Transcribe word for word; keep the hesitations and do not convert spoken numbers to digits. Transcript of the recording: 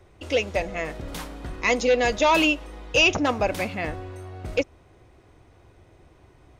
Clinton हैं। Angelina Jolie eight number पे हैं।